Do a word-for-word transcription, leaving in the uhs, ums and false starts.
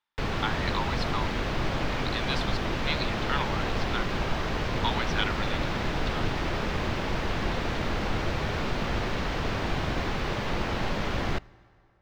I always felt, and this was completely internalized, but I've always had a really difficult time.